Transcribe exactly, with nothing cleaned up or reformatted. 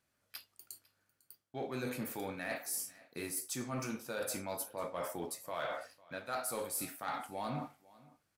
what we're looking for next is two hundred thirty multiplied by forty-five. Now that's obviously fact one.